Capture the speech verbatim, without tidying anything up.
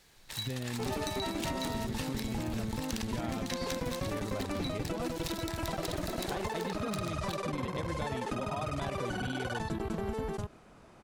then creating jobs where everybody can get one. I, I just doesn't make sense to me that everybody will automatically be able to